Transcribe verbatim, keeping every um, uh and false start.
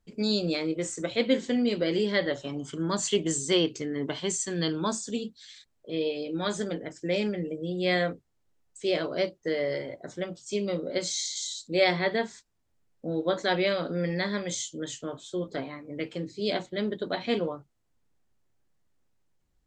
اتنين يعني، بس بحب الفيلم يبقى ليه هدف يعني، في المصري بالذات، لان بحس ان المصري آه، معظم الافلام اللي هي في اوقات آه، افلام كتير ما بيبقاش ليها هدف، وبطلع بيها منها مش مش مبسوطة يعني، لكن في افلام بتبقى حلوة.